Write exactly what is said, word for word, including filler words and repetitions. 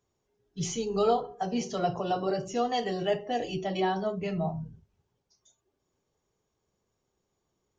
Il singolo ha visto la collaborazione del rapper italiano Ghemò.